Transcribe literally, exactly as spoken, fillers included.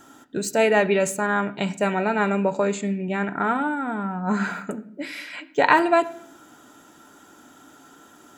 دوستای دبیرستانم احتمالاً الان با خودشون میگن آه که البته